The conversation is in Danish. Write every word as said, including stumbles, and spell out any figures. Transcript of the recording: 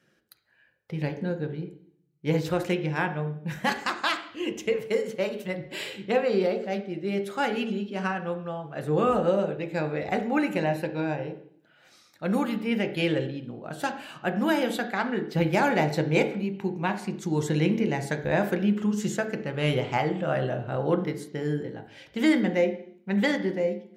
Det er der ikke noget at gøre ved. Jeg tror slet ikke, jeg har nogen. Det ved jeg ikke, men jeg ved jeg ikke rigtigt. Det jeg tror jeg egentlig ikke, jeg har nogen norm. Altså, åh, åh, det kan jo være, alt muligt kan lade sig gøre, ikke? Og nu er det det, der gælder lige nu. Og, så, og nu er jeg jo så gammel, så jeg vil altså med på de Puch Maxi-ture, så længe det lader sig gøre, for lige pludselig, så kan der være, at jeg halter, eller har ondt et sted, eller det ved man da ikke. Man ved det da ikke.